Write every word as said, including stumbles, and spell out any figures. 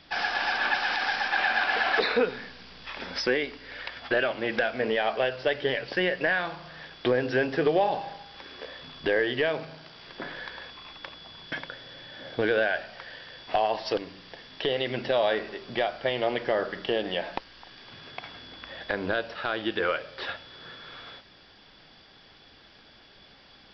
See, they don't need that many outlets. They can't see it now. Blends into the wall. There you go. Look at that. Awesome. Can't even tell I got paint on the carpet, can you? And that's how you do it.